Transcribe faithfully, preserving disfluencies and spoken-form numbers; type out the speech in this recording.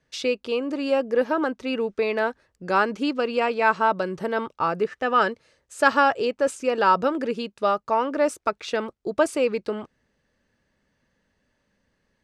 शे केन्द्रीयगृहमन्त्रिरूपेण गान्धीवर्यायाः बन्धनम् आदिष्टवान्, सः एतस्य लाभं गृहीत्वा काङ्ग्रेस् पक्षम् उपसेवितुम्